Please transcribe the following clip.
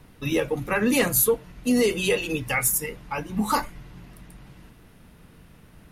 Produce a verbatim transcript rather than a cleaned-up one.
podía comprar lienzo y debía limitarse a dibujar.